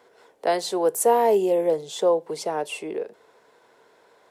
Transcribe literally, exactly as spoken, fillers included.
但是我再也忍受不下去了。